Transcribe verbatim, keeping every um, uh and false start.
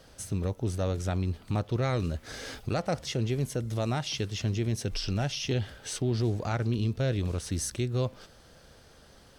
W tym roku zdał egzamin maturalny. W latach tysiąc dziewięćset dwunastym do tysiąc dziewięćset trzynastego służył w armii Imperium Rosyjskiego.